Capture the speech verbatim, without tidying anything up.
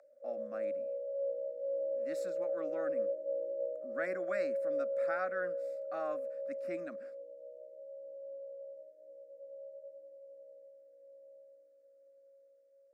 Almighty. This is what we're learning right away from the pattern of the kingdom.